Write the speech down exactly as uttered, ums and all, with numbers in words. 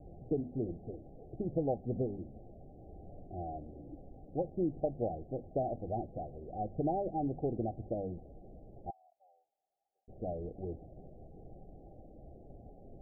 influencers, people of the belief. Um, what's new pod-wise? Let's start off with that, shall we? Uh, tonight I'm recording an episode uh, with